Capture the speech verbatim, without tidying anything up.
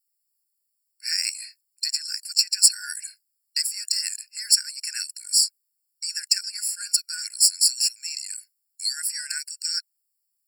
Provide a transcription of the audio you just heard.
Hey, did you like what you just heard? If you did, here's how you can help us. Either tell your friends about us on social media, or if you're an Apple Pod...